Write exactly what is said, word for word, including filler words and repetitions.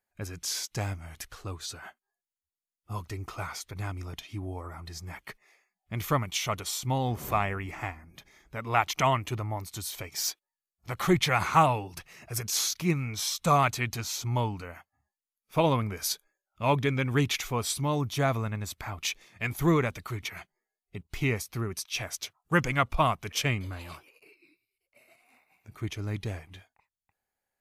as it stammered closer. Ogden clasped an amulet he wore around his neck, and from it shot a small fiery hand that latched onto the monster's face. The creature howled as its skin started to smolder. Following this, Ogden then reached for a small javelin in his pouch and threw it at the creature. It pierced through its chest, ripping apart the chainmail. The creature lay dead,